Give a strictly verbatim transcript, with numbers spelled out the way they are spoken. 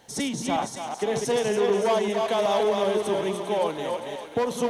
Sisa, crecer el Uruguay en cada uno de sus rincones. Por su